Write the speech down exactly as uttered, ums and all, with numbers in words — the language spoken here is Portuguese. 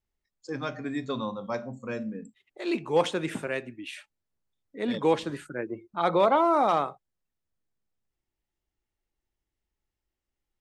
Vocês não acreditam não, né? Vai com o Fred mesmo. Ele gosta de Fred, bicho. Ele é. gosta de Fred. Agora...